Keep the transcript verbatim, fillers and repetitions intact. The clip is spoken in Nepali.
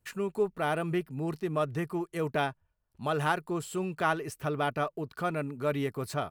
विष्णुको प्रारम्भिक मूर्तिमध्येको एउटा मल्हारको सुङ्गकाल स्थलबाट उत्खनन गरिएको छ।